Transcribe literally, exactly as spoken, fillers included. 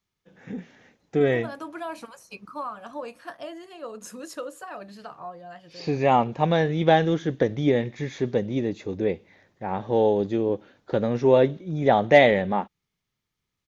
我本对，来都不知道什么情况，然后我一看，哎，今天有足球赛，我就知道，哦，原来是这样。是这样，他们一般都是本地人支持本地的球队，然后就可能说一两代人嘛。